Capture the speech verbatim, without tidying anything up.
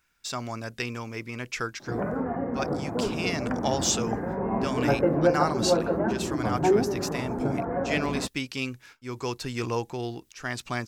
someone that they know maybe in a church group, but you can also donate anonymously, just from an altruistic standpoint. Generally speaking, you'll go to your local transplant